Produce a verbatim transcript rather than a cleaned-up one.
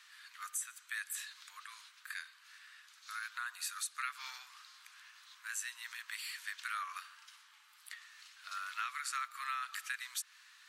dvacet pět bodů k projednání s rozpravou. Mezi nimi bych vybral návrh zákona, kterým